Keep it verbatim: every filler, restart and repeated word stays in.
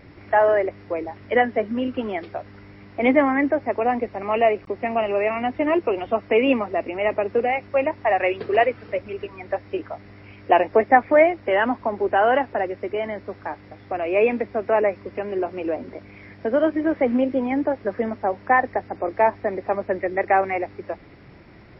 de la escuela. Eran seis mil quinientos. En ese momento se acuerdan que se armó la discusión con el gobierno nacional porque nosotros pedimos la primera apertura de escuelas para revincular esos seis mil quinientos chicos. La respuesta fue, te damos computadoras para que se queden en sus casas. Bueno, y ahí empezó toda la discusión del dos mil veinte. Nosotros esos seis mil quinientos los fuimos a buscar casa por casa, empezamos a entender cada una de las situaciones.